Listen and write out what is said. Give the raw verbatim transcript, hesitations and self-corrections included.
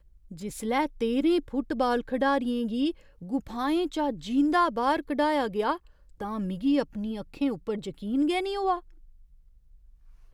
जिसलै तेह्रें फुटबाल खढारियें गी गुफाएं चा जींदा बाह्‌र कढाया गेआ तां मिगी अपनी अक्खें उप्पर जकीन गै निं होआ!